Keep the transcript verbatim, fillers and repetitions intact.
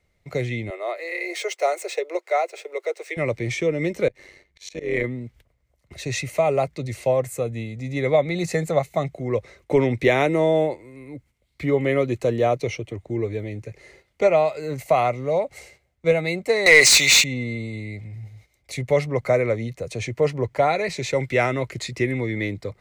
un casino, no? E in sostanza sei bloccato, sei bloccato fino alla pensione, mentre se, se si fa l'atto di forza di, di dire va, mi licenzio, vaffanculo, con un piano più o meno dettagliato sotto il culo ovviamente, però farlo veramente si, si, si può sbloccare la vita, cioè si può sbloccare se si ha un piano che ci tiene in movimento.